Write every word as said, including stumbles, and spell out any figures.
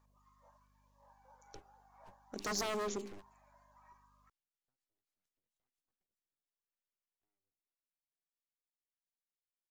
Это замужем.